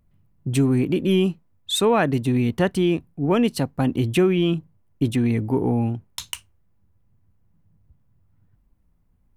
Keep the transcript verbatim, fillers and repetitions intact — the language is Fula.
Joweeɗiɗi sowaade joweetati woni cappanɗe jowi e joweego'o.